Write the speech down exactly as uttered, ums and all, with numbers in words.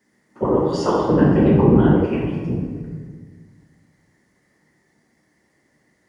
Pour leur centre d'intérêt commun avec les médias.